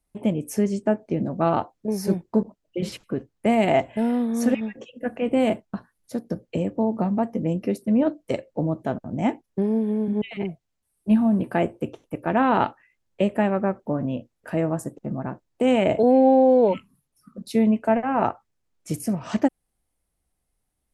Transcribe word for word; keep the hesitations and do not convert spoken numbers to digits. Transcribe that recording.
手に通じたっていうのがすっうんごく嬉しくって、うん。それがきっかけで、あ、ちょっと英語を頑張って勉強してみようって思ったのね。うんうんうん日本に帰ってきてから英会話学校に通わせてもらって、おー、中にから実ははた